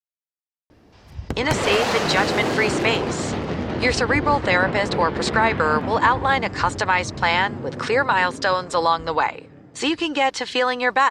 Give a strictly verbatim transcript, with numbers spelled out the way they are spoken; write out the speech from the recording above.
In a safe and judgment-free space, your Cerebral therapist or prescriber will outline a customized plan with clear milestones along the way, so you can get to feeling your best.